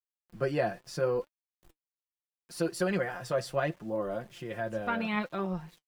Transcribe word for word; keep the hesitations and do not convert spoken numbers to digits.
but yeah, so, so, so anyway, so I swiped Laura. She had it's a... funny, I, oh,